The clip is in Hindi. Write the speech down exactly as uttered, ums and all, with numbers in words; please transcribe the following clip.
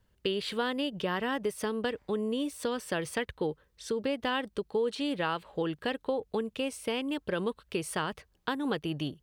पेशवा ने ग्यारह दिसंबर उन्नीस सौ सड़सठ को सूबेदार तुकोजी राव होल्कर को उनके सैन्य प्रमुख के साथ अनुमति दी।